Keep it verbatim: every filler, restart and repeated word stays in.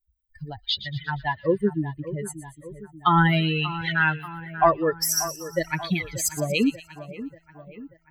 collection and have that overview, because I have artworks that I can't display.